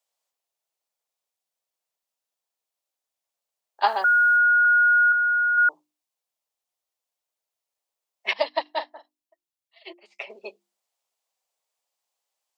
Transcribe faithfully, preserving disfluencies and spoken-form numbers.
Uh,確かに。